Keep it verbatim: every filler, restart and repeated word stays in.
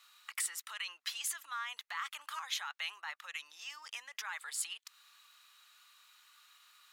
X is putting peace of mind back in car shopping by putting you in the driver's seat